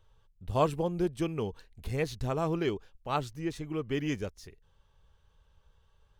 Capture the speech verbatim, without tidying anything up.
ধস বনধের জন্য ঘেঁস ঢালা হলেও পাশ দিয়ে সেগুলো বেরিয়ে যাচ্ছে।